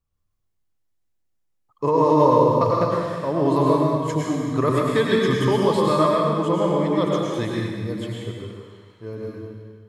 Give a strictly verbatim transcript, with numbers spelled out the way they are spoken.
Oo. Ama o zaman çok grafikleri de kötü olmasına rağmen o zaman oyunlar çok zevkliydi gerçekten. Yani